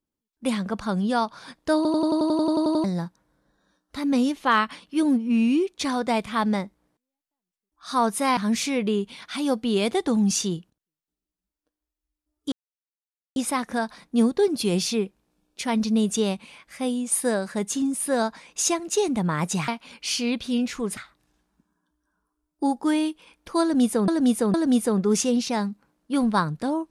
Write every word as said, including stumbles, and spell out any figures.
两个朋友都了，他没法用鱼招待他们。好在堂室里还有别的东西。伊萨克·牛顿爵士穿着那件黑色和金色相间的马甲，食品储藏。乌龟托勒密总托勒密总托勒密总督先生用网兜